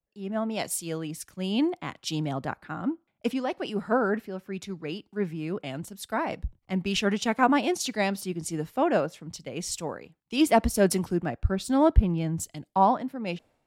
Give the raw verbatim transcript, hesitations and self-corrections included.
Email me at cialiseclean at gmail dot com. If you like what you heard, feel free to rate, review, and subscribe. And be sure to check out my Instagram so you can see the photos from today's story. These episodes include my personal opinions, and all information